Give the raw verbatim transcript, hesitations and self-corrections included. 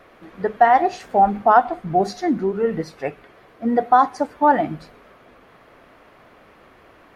The parish formed part of Boston Rural District in the Parts of Holland.